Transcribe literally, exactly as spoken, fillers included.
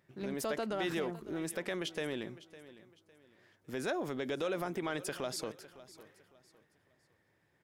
למצוא את הדרכים. בדיוק, זה מסתכם בשתי מילים. וזהו, ובגדול הבנתי מה אני צריך לעשות.